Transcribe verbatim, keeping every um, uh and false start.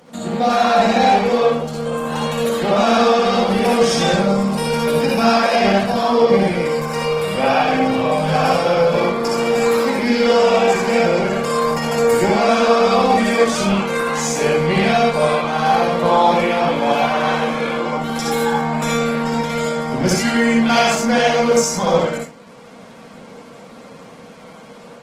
Mystery mass man with smart.